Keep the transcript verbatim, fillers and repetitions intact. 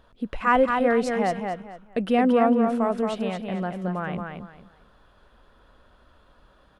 He patted Harry's head, again wrung your father's hand, and left the mine.